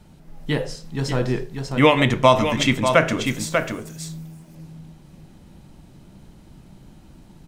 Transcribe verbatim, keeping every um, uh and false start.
Yes, yes, yes. I do. Yes, I you do. want me to bother the chief inspector, chief inspector with this?